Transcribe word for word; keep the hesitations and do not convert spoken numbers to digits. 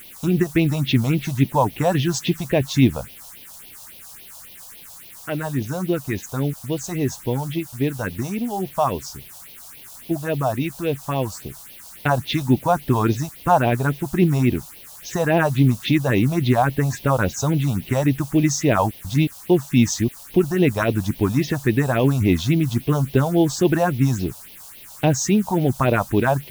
independentemente de qualquer justificativa. Analisando a questão, você responde, verdadeiro ou falso? O gabarito é falso. Artigo quatorze, parágrafo primeiro. Será admitida a imediata instauração de inquérito policial, de ofício, por delegado de Polícia Federal em regime de plantão ou sobreaviso, assim como para apurar